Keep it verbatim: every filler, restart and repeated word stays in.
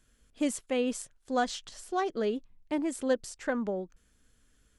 His face flushed slightly, and his lips trembled.